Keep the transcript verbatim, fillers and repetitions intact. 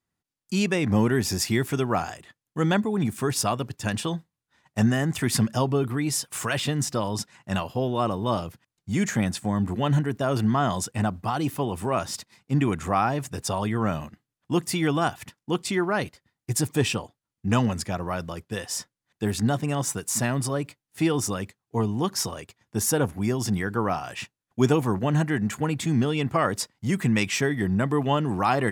eBay Motors is here for the ride. Remember when you first saw the potential? And then through some elbow grease, fresh installs, and a whole lot of love, you transformed one hundred thousand miles and a body full of rust into a drive that's all your own. Look to your left. Look to your right. It's official. No one's got a ride like this. There's nothing else that sounds like, feels like, or looks like the set of wheels in your garage. With over one hundred twenty-two million parts, you can make sure your number one ride or